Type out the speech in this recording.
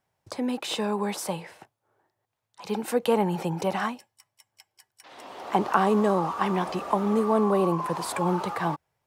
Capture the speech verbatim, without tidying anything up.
To make sure we're safe. I didn't forget anything, did I? And I know I'm not the only one waiting for the storm to come.